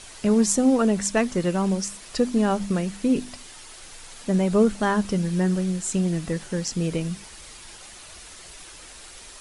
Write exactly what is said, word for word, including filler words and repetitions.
It was so unexpected it almost took me off my feet. Then they both laughed in remembering the scene of their first meeting.